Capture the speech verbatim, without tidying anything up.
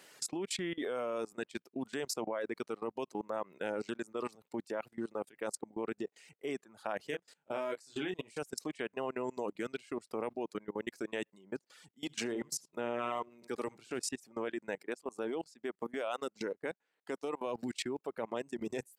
Случай, значит, у Джеймса Уайда, который работал на железнодорожных путях в южноафриканском городе Эйтенхахе. К сожалению, несчастный случай отнял у него ноги. Он решил, что работу у него никто не отнимет. И Джеймс, которому пришлось сесть в инвалидное кресло, завел себе павиана Джека, которого обучил по команде менять